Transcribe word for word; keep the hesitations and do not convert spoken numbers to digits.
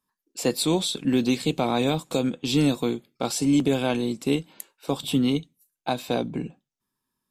Cette source le décrit par ailleurs comme généreux, par ses libéralités, fortuné, affable.